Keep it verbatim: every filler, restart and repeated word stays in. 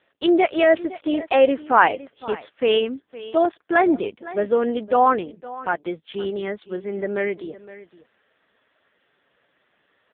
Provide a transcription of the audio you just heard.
In the year sixteen eighty-five, his fame, though splendid, was only dawning, but his genius was in the meridian.